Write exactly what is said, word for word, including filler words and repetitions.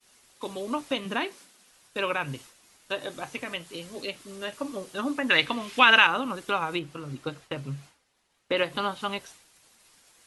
como unos pendrive, pero grandes. Entonces, básicamente, es, es, no es como no es un pendrive, es como un cuadrado, no sé si tú lo has visto, los discos externos. Pero estos no son ex